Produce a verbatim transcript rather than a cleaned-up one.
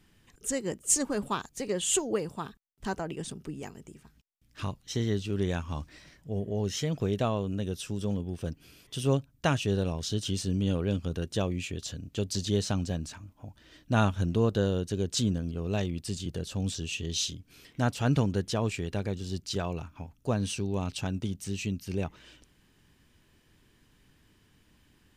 这个智慧化这个数位化它到底有什么不一样的地方？好，谢谢茱莉亚。好，我我先回到那个初中的部分，就说大学的老师其实没有任何的教育学程，就直接上战场。那很多的这个技能有赖于自己的充实学习。那传统的教学大概就是教啦，灌输啊，传递资讯资料。